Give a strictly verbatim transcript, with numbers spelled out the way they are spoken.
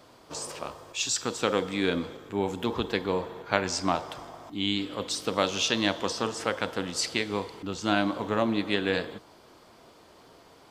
Wszystko, co robiłem, było w duchu tego charyzmatu. I od Stowarzyszenia Apostolstwa Katolickiego doznałem ogromnie wiele